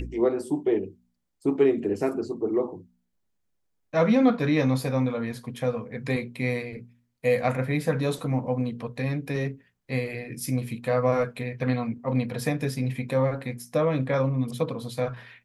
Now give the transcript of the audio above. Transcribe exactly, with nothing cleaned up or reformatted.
igual es súper, súper interesante, súper loco. Había una teoría, no sé dónde lo había escuchado, eh, de que eh, al referirse al Dios como omnipotente, eh, significaba que también om- omnipresente significaba que estaba en cada uno de nosotros. O sea,